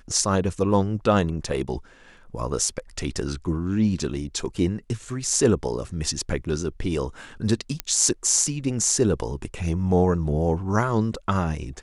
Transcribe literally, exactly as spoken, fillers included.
side of the long dining table, while the spectators greedily took in every syllable of Missus Pegler's appeal, and at each succeeding syllable became more and more round-eyed.